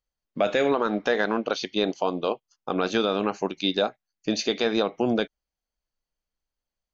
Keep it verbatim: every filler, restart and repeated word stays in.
Bateu la mantega en un recipient fondo amb l'ajuda d'una forquilla fins que quedi al punt de